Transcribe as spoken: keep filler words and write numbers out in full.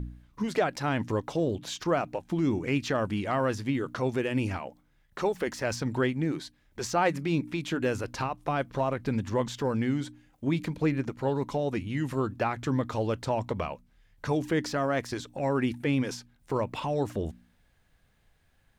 Who's got time for a cold, strep, a flu, H R V, R S V, or COVID anyhow? Cofix has some great news. Besides being featured as a top five product in the drugstore news, we completed the protocol that you've heard Doctor McCullough talk about. Cofix R X is already famous for a powerful